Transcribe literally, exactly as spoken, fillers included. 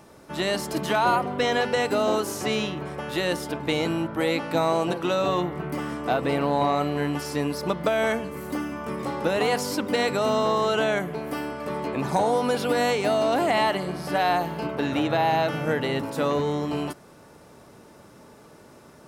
Just a drop in a big old sea, just a pinprick on the globe. I've been wandering since my birth, but it's a big old earth, and home is where your head is. I believe I've heard it told.